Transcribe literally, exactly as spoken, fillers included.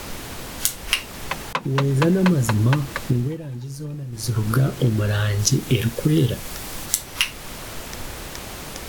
Weza n'amazima ngo erangi zoona niziruga omu rangi erikwera.